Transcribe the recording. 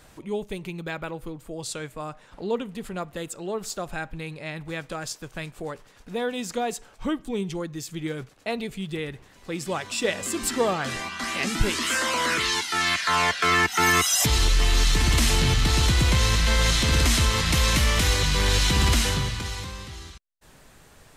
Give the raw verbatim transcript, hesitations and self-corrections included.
what you're thinking about Battlefield four so far. A lot of different updates, a lot of stuff happening, and we have DICE to thank for it. But there it is, guys. Hopefully you enjoyed this video, and if you did, please like, share, subscribe, and peace.